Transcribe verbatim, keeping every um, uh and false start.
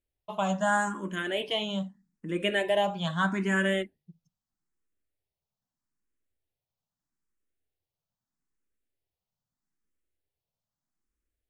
फायदा उठाना ही चाहिए। लेकिन अगर आप यहाँ पे जा रहे हैं।